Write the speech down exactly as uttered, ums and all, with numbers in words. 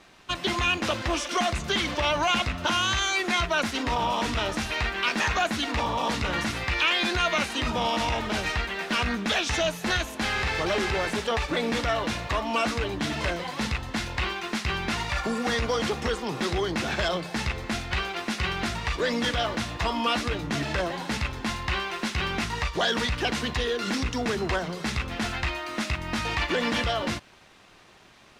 Man to push drugs deeper up. I never see more mess. I never see more mess. I never see more mess. Ambitiousness. Well, we go sit up, ring the bell. Come and ring the bell. Who ain't going to prison? They're going to hell. Ring the bell. Come and ring the bell. While we catch retail, you doing well. Ring the bell.